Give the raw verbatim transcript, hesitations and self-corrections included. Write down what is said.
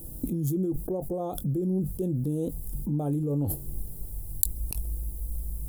in zeme klɔ-klɔ benun tɛndɛn Mali lɔnɔ.